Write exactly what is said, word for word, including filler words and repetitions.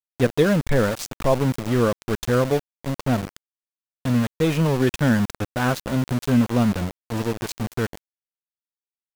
Yet there in Paris the problems of Europe were terrible and chronic, and an occasional return to the vast unconcern of London a little disconcerting.